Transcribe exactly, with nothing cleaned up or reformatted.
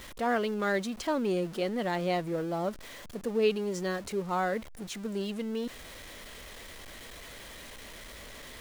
Darling Margie, tell me again that I have your love, that the waiting is not too hard, that you believe in me.